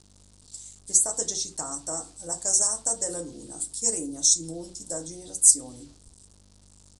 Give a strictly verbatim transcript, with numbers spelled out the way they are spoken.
È stata già citata la casata della luna, che regna sui monti da generazioni.